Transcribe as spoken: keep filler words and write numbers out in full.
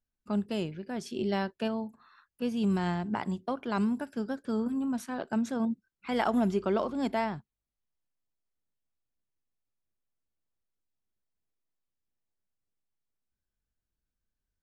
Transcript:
còn kể với cả chị là kêu cái gì mà bạn ấy tốt lắm các thứ các thứ, nhưng mà sao lại cắm sừng? Hay là ông làm gì có lỗi với người ta?